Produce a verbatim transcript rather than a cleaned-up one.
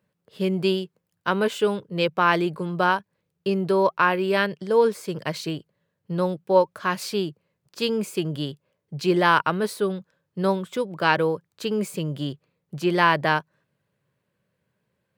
ꯍꯤꯟꯗꯤ ꯑꯃꯁꯨꯡ ꯅꯦꯄꯥꯂꯤꯒꯨꯝꯕ ꯏꯟꯗꯣ ꯑꯥꯔꯤꯌꯥꯟ ꯂꯣꯜꯁꯤꯡ ꯑꯁꯤ ꯅꯣꯡꯄꯣꯛ ꯈꯥꯁꯤ ꯆꯤꯡꯁꯤꯡꯒꯤ ꯖꯤꯂꯥ ꯑꯃꯁꯨꯡ ꯅꯣꯡꯆꯨꯞ ꯒꯥꯔꯣ ꯆꯤꯡꯁꯤꯡꯒꯤ ꯖꯤꯂꯥꯗ